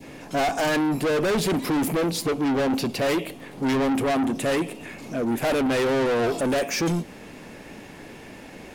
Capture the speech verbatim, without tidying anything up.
Uh, and uh, those improvements that we want to take, we want to undertake, uh, we've had a mayoral election.